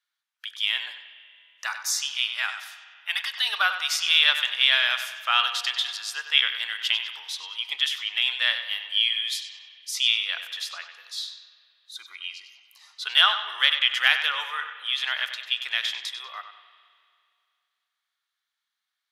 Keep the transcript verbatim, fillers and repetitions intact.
begin.caf. And a good thing about the C A F and A I F file extensions is that they are interchangeable, so you can just rename that and use C A F just like this. Super easy. So now we're ready to drag that over using our F T P connection to our